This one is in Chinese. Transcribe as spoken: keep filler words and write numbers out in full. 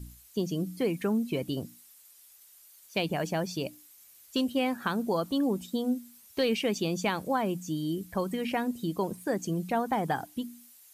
进行最终决定。下一条消息，今天韩国兵务厅对涉嫌向外籍投资商提供色情招待的